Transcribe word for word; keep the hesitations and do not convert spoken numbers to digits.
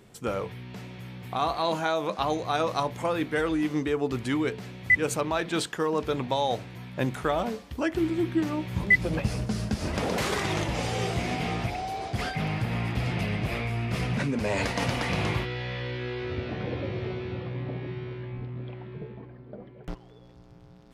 though. I'll, I'll have, I'll, I'll, I'll probably barely even be able to do it. Yes, I might just curl up in a ball and cry like a little girl. Who's the man? I'm the man.